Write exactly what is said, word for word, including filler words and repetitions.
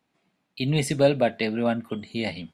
Invisible, but everyone could hear him.